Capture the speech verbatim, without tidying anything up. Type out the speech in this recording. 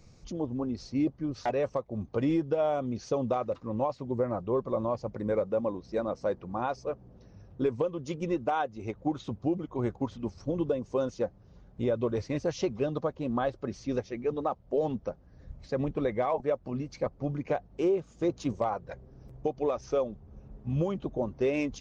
municípios, tarefa cumprida, missão dada pelo nosso governador, pela nossa primeira-dama Luciana Saito Massa, levando dignidade, recurso público, recurso do Fundo da Infância e Adolescência, chegando para quem mais precisa, chegando na ponta. Isso é muito legal, ver a política pública efetivada. População muito contente,